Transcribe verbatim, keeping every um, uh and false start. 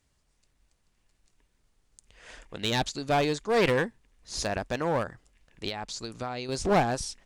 When the absolute value is greater, set up an OR. The absolute value is less,